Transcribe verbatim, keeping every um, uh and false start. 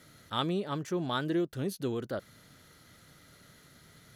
आमी आमच्यो मांद्र्यो थंयच दवरतात.